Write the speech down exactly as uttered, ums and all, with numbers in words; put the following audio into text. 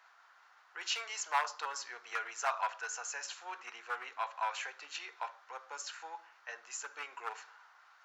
Reaching these milestones will be a result of the successful delivery of our strategy of purposeful and disciplined growth.